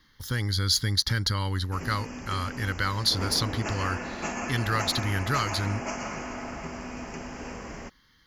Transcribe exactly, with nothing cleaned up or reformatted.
things, as things tend to always work out uh, in a balance, so that some people are in drugs to be in drugs. And